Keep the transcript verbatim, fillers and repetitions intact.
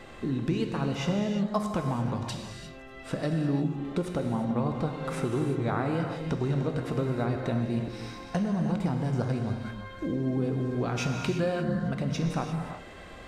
البيت علشان افطر مع مراتي. فقال له تفطر مع مراتك في دور الرعاية. طب وهي مراتك في دور الرعاية بتعمل ايه؟ قال له انا مراتي عندها زهايمر وعشان كده ما كانش ينفع